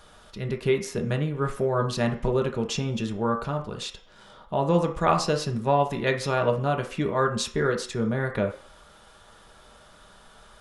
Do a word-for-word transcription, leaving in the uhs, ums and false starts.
indicates that many reforms and political changes were accomplished. Although the process involved the exile of not a few ardent spirits to America,